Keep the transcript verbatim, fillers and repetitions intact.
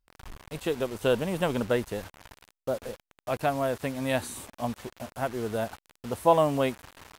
He checked up the third one. He was never going to beat it, but I came away thinking, yes, I'm happy with that. But the following week,